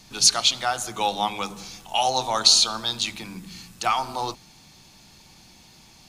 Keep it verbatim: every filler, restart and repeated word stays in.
discussion guides that go along with all of our sermons. You can download